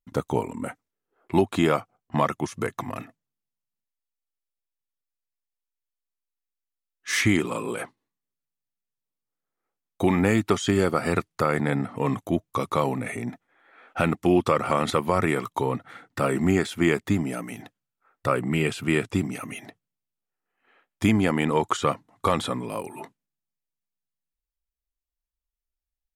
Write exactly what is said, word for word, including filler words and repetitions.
kolme. Lukija Markus Beckman. Sheilalle. Kun neito sievä herttainen on kukka kaunehin, hän puutarhaansa varjelkoon, tai mies vie Timjamin, tai mies vie Timjamin. Timjamin oksa, kansanlaulu.